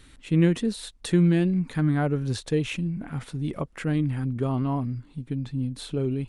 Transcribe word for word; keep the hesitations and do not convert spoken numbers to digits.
She noticed two men coming out of the station after the up train had gone on, he continued slowly.